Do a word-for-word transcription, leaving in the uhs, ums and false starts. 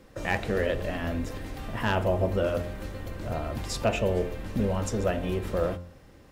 accurate and have all the uh, special nuances I need for